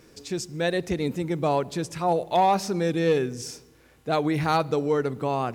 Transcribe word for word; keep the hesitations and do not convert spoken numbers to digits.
just meditating, thinking about just how awesome it is that we have the Word of God.